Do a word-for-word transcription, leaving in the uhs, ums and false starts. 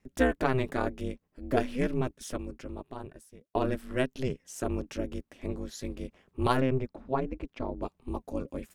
ꯆꯔꯀꯥꯅꯦ ꯀꯥꯒꯤ ꯒꯍꯤꯔꯃꯠ ꯁꯃꯨꯗ꯭ꯔ ꯃꯄꯥꯟ ꯑꯁꯤ ꯑꯣꯂꯤꯚ ꯔꯦꯗꯂꯤ ꯁꯃꯨꯗ꯭ꯔꯒꯤ ꯊꯦꯡꯒꯨꯁꯤꯡꯒꯤ ꯃꯥꯂꯦꯝꯒꯤ ꯈ꯭ꯋꯥꯏꯗꯒꯤ ꯆꯥꯎꯕ ꯃꯀꯣꯜ ꯑꯣꯏ꯫